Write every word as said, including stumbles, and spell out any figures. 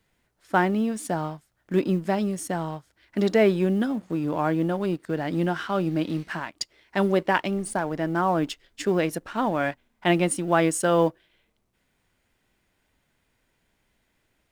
finding yourself, reinvent yourself. And today you know who you are, you know what you're good at, you know how you make impact. And with that insight, with that knowledge, truly is a power. And I can see why you're so